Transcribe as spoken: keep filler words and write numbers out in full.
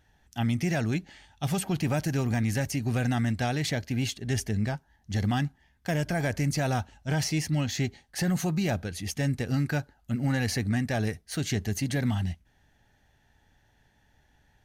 Amintirea lui a fost cultivată de organizații guvernamentale și activiști de stânga, germani, care atrag atenția la rasismul și xenofobia persistente încă în unele segmente ale societății germane.